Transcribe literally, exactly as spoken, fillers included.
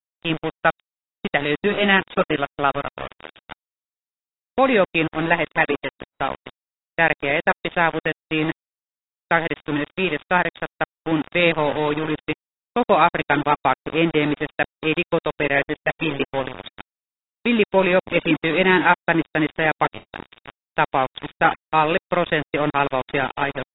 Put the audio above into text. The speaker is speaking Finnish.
mutta sitä löytyy enää sotilaslaboratoriosta. Poliokin on lähes hävitetty tauti. Tärkeä etappi saavutettiin kahdeskymmenesviides kahdeksatta kun W H O julisti koko Afrikan vapaaksi endeemisestä edikotoperäisestä villipoliosta. Villipolio esiintyy enää Afganistanissa ja Pakistanissa. Tapauksista alle prosentti on halvauksia aiheuttava.